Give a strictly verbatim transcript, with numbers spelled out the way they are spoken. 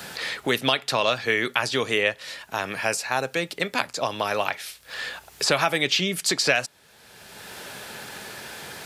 with Mike Toller, who, as you'll hear, um, has had a big impact on my life. So having achieved success